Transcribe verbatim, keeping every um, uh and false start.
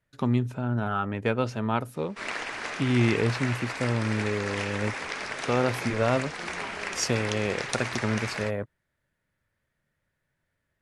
comienzan a mediados de marzo y es una fiesta donde toda la ciudad se prácticamente se